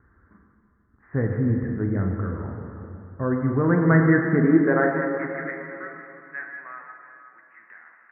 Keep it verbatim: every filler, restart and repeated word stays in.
said he to the young girl. Are you willing, my dear kitty, that I should give you a fruit that love would you die?